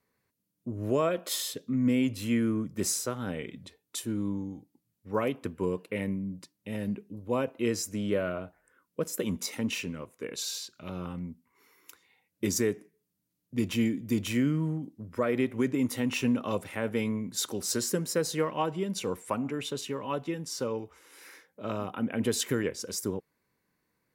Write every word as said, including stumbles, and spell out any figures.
What made you decide to write the book, and and what is the uh, what's the intention of this? Um, is it did you did you write it with the intention of having school systems as your audience or funders as your audience? So uh, I'm I'm just curious as to.